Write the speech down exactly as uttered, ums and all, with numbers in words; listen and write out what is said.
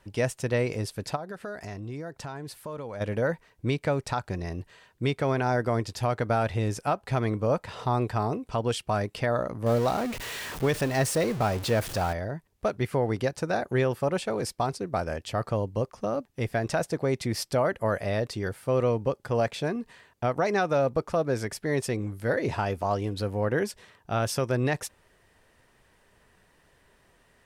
Guest today is photographer and New York Times photo editor Mikko Takkunen. Mikko and I are going to talk about his upcoming book, Hong Kong, published by Kara Verlag, with an essay by Jeff Dyer. But before we get to that, Real Photo Show is sponsored by the Charcoal Book Club, a fantastic way to start or add to your photo book collection. Uh, right now, the book club is experiencing very high volumes of orders, uh, so the next